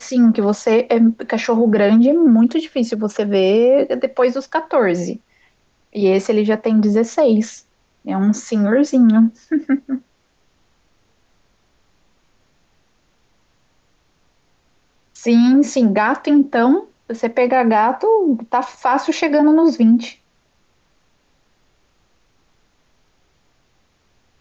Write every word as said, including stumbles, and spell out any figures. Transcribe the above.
sim, que você é cachorro grande, é muito difícil você ver depois dos quatorze. E esse ele já tem dezesseis. É um senhorzinho. Sim, sim, gato então, se você pegar gato, tá fácil chegando nos vinte.